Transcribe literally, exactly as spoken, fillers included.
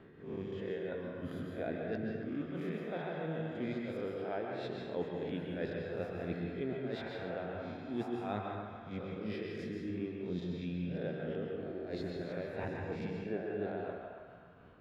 Und äh, für alle natürlich also auf der Ebene, dass eine Königreich die U S A, die British und die äh, eigentlich